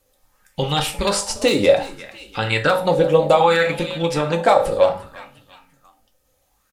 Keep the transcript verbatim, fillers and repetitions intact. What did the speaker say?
Ona wprost tyje, a niedawno wyglądało jak wygłodzony gawron.